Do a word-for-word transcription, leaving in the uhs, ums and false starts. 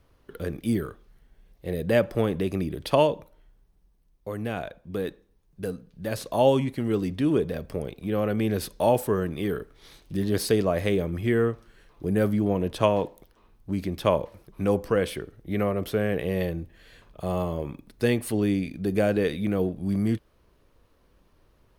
an ear. And at that point, they can either talk or not. But the that's all you can really do at that point. You know what I mean? It's offer an ear. They just say like, hey, I'm here. Whenever you want to talk, we can talk. No pressure. You know what I'm saying? And um, thankfully, the guy that, you know, we mutually